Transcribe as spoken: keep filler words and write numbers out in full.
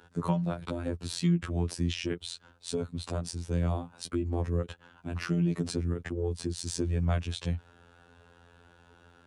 The conduct I have pursued towards these ships, circumstances they are, has been moderate, and truly considerate towards his Sicilian Majesty.